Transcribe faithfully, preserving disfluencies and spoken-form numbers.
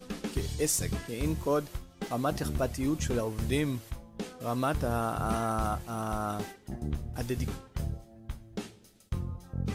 כעסק, כאין קוד, רמת אכפתיות של העובדים, רמת ה... ה... ה... הדדיק...